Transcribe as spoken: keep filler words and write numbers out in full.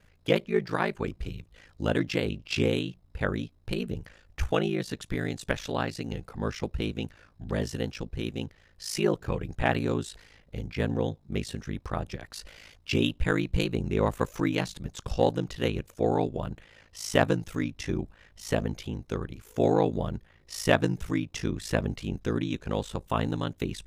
Get your driveway paved. Letter J, J. Perry Paving. twenty years experience specializing in commercial paving, residential paving, seal coating, patios, and general masonry projects. J. Perry Paving, they offer free estimates. Call them today at four oh one, seven three two, one seven three oh, four oh one, seven three two, one seven three oh. You can also find them on Facebook